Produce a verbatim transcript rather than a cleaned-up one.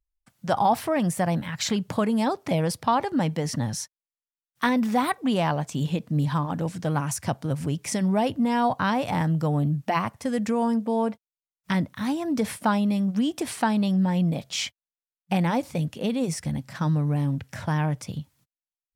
the offerings that I'm actually putting out there as part of my business. And that reality hit me hard over the last couple of weeks. And right now I am going back to the drawing board and I am defining, redefining my niche. And I think it is going to come around clarity.